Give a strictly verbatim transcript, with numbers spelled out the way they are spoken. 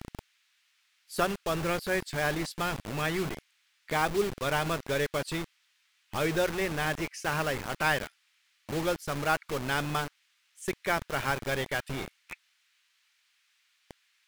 सन् पन्ध्र सय छयालिसमा हुमायूँले काबुल बरामद गरेपछि हैदरले नाजिक शाहलाई हटाएर मुगल सम्राटको नाममा सिक्का प्रहार गरेका थिए।